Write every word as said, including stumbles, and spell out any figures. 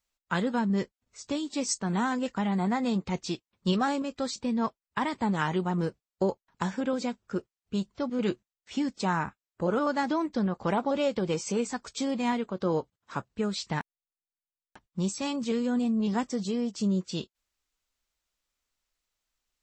アルバム、ステージスとナーゲからななねん経ち、にまいめとしての新たなアルバムをアフロジャック、ピットブル、フューチャー、ポローダドンとのコラボレートで制作中であることを発表した。にせんじゅうよねんにがつじゅういちにち。